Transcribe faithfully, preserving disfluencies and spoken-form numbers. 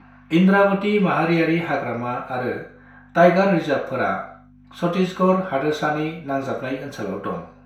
इंद्रावती माहारियारि हाग्रामा आरो टाइगार रिजार्भफोरा छत्तीसगढ़ हादोरसानि नांजाबनाय ओनसोलाव दं।